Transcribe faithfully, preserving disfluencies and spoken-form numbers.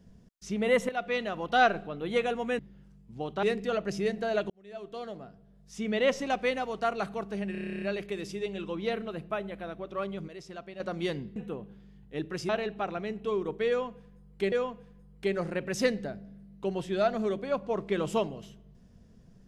Si merece la pena votar cuando llega el momento, votar al presidente o la presidenta de la comunidad autónoma. Si merece la pena votar las Cortes Generales que deciden el Gobierno de España cada cuatro años, merece la pena también el presidente del Parlamento Europeo, que creo que nos representa como ciudadanos europeos porque lo somos.